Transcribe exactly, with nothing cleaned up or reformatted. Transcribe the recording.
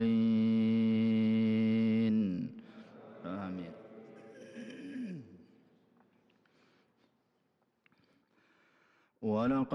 آمين. ولقد